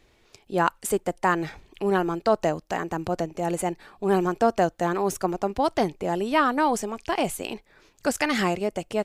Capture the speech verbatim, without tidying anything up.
Ja sitten tämän unelman toteuttajan, tämän potentiaalisen unelman toteuttajan uskomaton potentiaali jää nousematta esiin, koska ne häiriötekijät